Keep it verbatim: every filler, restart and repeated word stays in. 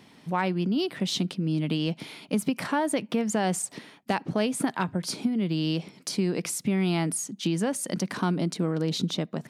why we need Christian community is because it gives us that place and opportunity to experience Jesus and to come into a relationship with